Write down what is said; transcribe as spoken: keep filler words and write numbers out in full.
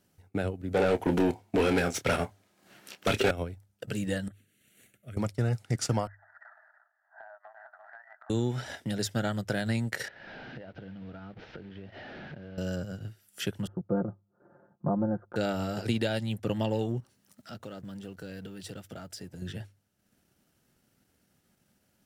mého oblíbeného klubu Bohemians Praha. Martin, ahoj. Dobrý den. Ahoj Martine, jak se máš? Měli jsme ráno trénink, já trénuju rád, takže e, všechno super. Máme dneska hlídání pro malou, akorát manželka je do večera v práci, takže